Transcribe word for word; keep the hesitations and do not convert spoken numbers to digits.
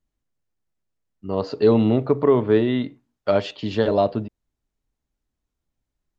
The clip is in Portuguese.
Nossa, eu nunca provei, acho que gelato de